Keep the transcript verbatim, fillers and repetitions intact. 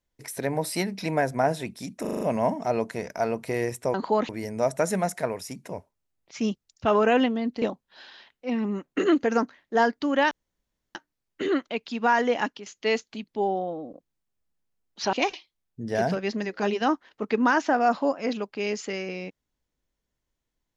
Extremo sí, el clima es más riquito, ¿no? A lo que, a lo que he estado San Jorge, viendo, hasta hace más calorcito. sí, favorablemente. Em, perdón, la altura equivale a que estés tipo, ¿sabes qué? Que ¿Ya? todavía es medio cálido, porque más abajo es lo que es eh,